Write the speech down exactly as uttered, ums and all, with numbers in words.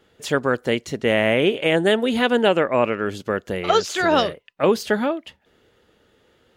It's her birthday today. And then we have another auditor's birthday Oosterhout. Today. Oosterhout?